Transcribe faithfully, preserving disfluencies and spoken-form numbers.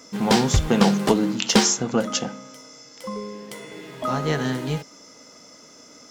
Malou spinou v pozadí čas se vleče. Laděné, nic.